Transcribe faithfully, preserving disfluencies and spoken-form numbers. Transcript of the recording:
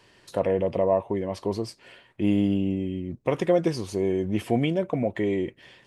carrera, trabajo y demás cosas. Y prácticamente eso, se difumina como que